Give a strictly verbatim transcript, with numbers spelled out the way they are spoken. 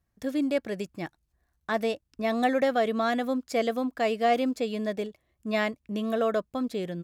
ധുവിന്റെ പ്രതിജ്ഞ: അതെ, ഞങ്ങളുടെ വരുമാനവും ചെലവും കൈകാര്യം ചെയ്യുന്നതിൽ ഞാൻ നിങ്ങളോടൊപ്പം ചേരുന്നു.